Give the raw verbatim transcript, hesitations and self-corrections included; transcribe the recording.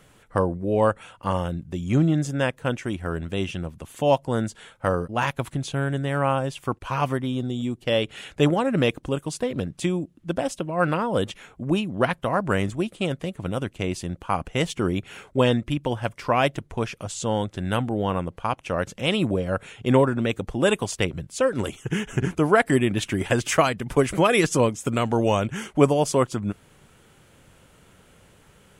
Her war on the unions in that country, her invasion of the Falklands, her lack of concern in their eyes for poverty in the U K. They wanted to make a political statement. To the best of our knowledge, we racked our brains. We can't think of another case in pop history when people have tried to push a song to number one on the pop charts anywhere in order to make a political statement. Certainly, the record industry has tried to push plenty of songs to number one with all sorts of